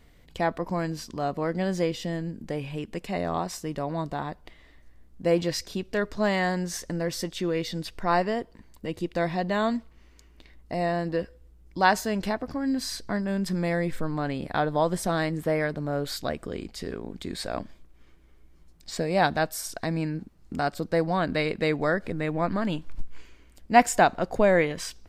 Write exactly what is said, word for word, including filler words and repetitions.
Capricorns love organization. They hate the chaos. They don't want that. They just keep their plans and their situations private. They keep their head down. And last thing, Capricorns are known to marry for money. Out of all the signs, they are the most likely to do so. So yeah, that's, I mean, that's what they want. They they work and they want money. Next up, Aquarius.